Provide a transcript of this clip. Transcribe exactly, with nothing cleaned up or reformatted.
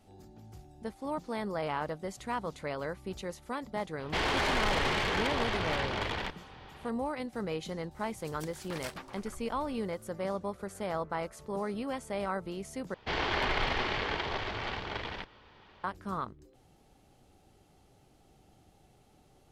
The floor plan layout of this travel trailer features front bedroom, kitchen island, rear living area. For more information and pricing on this unit, and to see all units available for sale by Explore U S A R V Super dot com.